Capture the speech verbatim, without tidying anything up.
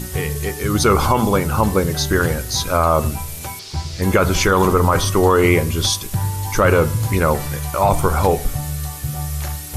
it, it was a humbling, humbling experience. Um, and got to share a little bit of my story and just try to, you know, offer hope